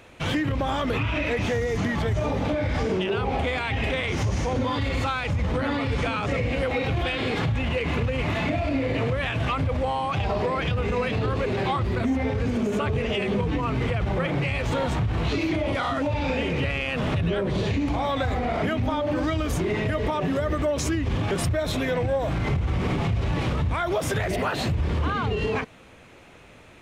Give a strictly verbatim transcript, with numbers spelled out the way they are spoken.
Steven Muhammad, a k a. D J Kool. And I'm K I K from Beaumont Society, Grandmother Guys. I'm here with the famous D J Khalid. And we're at Underwall in Aurora, Illinois Urban Art Festival. This is the second annual one. We have break dancers, graffiti art, DJing, and everything. All that. Hip-hop, the realest hip-hop you ever gonna see, especially in Aurora. All right, what's the next question? Oh.